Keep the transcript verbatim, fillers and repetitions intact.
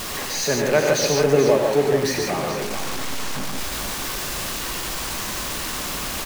centrat a sobre del balcó principal.